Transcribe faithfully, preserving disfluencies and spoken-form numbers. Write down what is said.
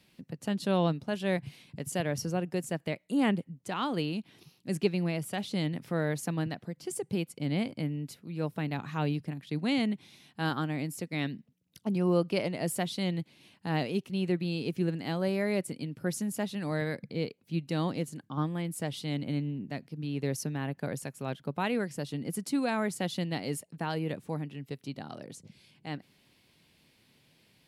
potential and pleasure, et cetera. So there's a lot of good stuff there. And Dolly is giving away a session for someone that participates in it, and you'll find out how you can actually win uh, on our Instagram. And you will get an, a session. Uh, it can either be, if you live in the L A area, it's an in-person session, or it, if you don't, it's an online session, and that can be either a somatica or a sexological bodywork session. It's a two-hour session that is valued at four hundred fifty dollars. Um,